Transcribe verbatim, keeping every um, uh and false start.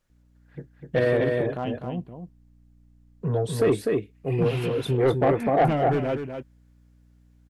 Prefere É, trocar então? não Não sei. sei. O meu, o meu, o meu é quatro K. Não, é verdade.